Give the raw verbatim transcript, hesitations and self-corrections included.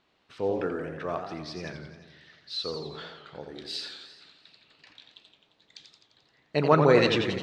folder and drop these in. So all these. And one way that you can